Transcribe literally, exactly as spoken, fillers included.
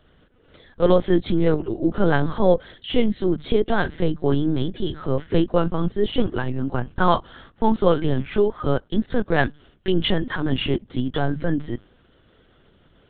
俄罗斯侵略乌克兰后，迅速切断非国营媒体和非官方资讯来源管道，封锁脸书和 Instagram， 并称他们是极端分子。